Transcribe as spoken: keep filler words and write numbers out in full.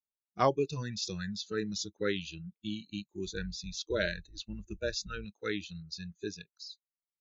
Albert Einstein's famous equation E equals mc squared is one of the best known equations in physics.